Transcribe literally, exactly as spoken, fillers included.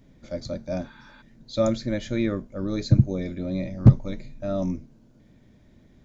effects like that. So I'm just going to show you a, a really simple way of doing it here real quick. Um,